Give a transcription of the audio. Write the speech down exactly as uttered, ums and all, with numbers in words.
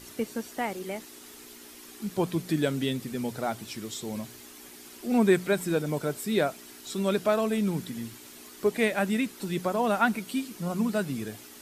spesso sterile? Un po' tutti gli ambienti democratici lo sono. Uno dei prezzi della democrazia sono le parole inutili, poiché ha diritto di parola anche chi non ha nulla da dire.